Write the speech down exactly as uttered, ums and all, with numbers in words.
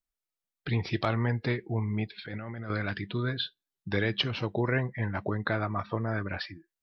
Principalmente un mit fenómeno de latitudes derechos ocurren en la cuenca de Amazonas de Brasil.